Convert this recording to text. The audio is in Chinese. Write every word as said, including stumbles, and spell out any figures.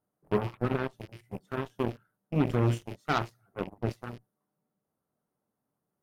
由河南省许昌市豫州市下辖的一个乡。